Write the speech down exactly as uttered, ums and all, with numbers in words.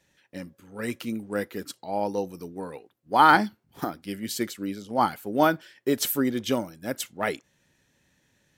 and breaking records all over the world. Why? I'll give you six reasons why. For one, it's free to join. That's right.